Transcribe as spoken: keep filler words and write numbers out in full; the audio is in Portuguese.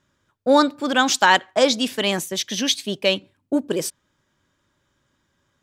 onde poderão estar as diferenças que justifiquem o preço.